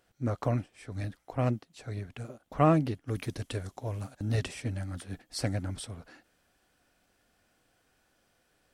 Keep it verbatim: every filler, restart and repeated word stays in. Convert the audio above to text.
마콘 슝엔 쿠란 저기부터 쿠란기 로기도 되고 콜라 네르슈는 아주 생각남서